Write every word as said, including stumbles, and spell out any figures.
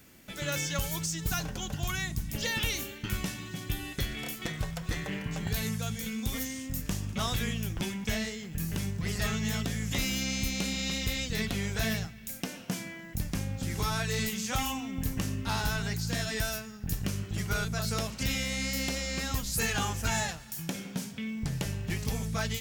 Appellation Occitane contrôlée, Jerry. Tu es comme une mouche dans une bouteille, prisonnière du vide et du verre. Tu vois les gens à l'extérieur, tu peux pas sortir, c'est l'enfer. Tu trouves pas